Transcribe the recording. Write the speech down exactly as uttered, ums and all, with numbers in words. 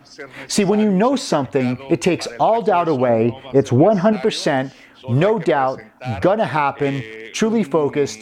See, when you know something, it takes all doubt away. It's one hundred percent, no doubt, gonna happen, truly focused.